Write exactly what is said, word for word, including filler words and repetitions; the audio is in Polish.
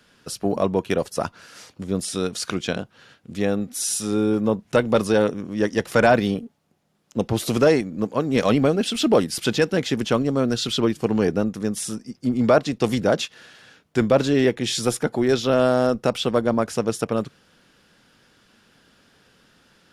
zespół albo kierowca, mówiąc w skrócie. Więc no tak bardzo jak, jak Ferrari, no po prostu wydaje, no on, nie, oni mają najszybszy bolid. Przeciętnie jak się wyciągnie, mają najszybszy bolid Formuły jeden, więc im, im bardziej to widać, tym bardziej jakoś zaskakuje, że ta przewaga Maxa Verstappena